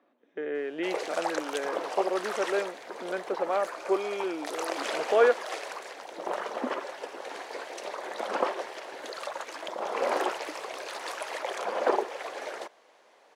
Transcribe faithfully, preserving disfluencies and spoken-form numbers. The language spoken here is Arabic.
ليك عن الفترة دي، فتلاقي ان انت سمعت كل النصايح